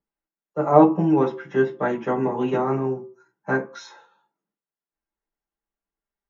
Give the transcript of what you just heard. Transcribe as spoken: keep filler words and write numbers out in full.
The album was produced by drummer Lionel Hicks.